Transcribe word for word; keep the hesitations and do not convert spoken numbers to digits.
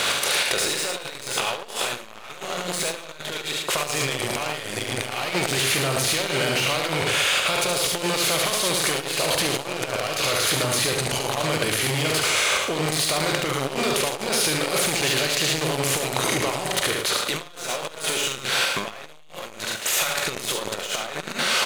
Das ist allerdings auch eine Mahnung, natürlich quasi eine Gemeinde. In der eigentlich finanziellen Entscheidung hat das Bundesverfassungsgericht auch die Rolle der beitragsfinanzierten Programme definiert und damit begründet, warum es den öffentlich-rechtlichen Rundfunk überhaupt gibt. Immer sauber zwischen Meinung und Fakten zu unterscheiden